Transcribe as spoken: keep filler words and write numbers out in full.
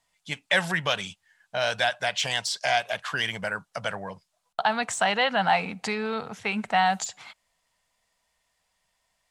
give everybody uh, that that chance at at creating a better a better world. I'm excited, and I do think that